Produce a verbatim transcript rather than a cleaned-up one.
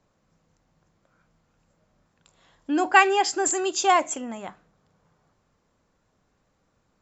ну конечно замечательная